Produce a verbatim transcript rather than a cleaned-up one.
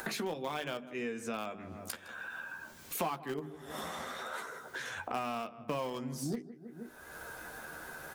Actual lineup is um, Facu, uh, Bones,